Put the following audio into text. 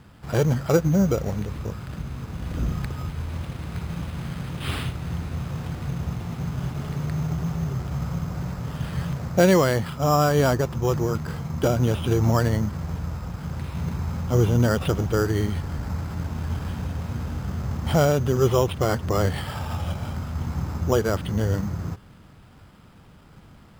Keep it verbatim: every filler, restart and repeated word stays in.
I hadn't, I didn't hear that one before. Anyway, uh, yeah, I got the blood work done yesterday morning. I was in there at seven thirty. Had the results back by late afternoon.